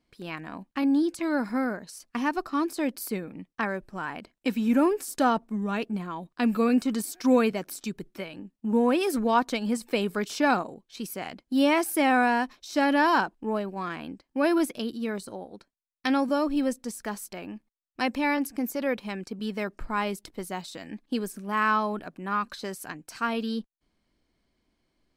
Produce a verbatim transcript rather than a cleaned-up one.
Piano. I need to rehearse. I have a concert soon, I replied. If you don't stop right now, I'm going to destroy that stupid thing. Roy is watching his favorite show, she said. Yeah, Sarah, shut up, Roy whined. Roy was eight years old, and although he was disgusting, my parents considered him to be their prized possession. He was loud, obnoxious, untidy,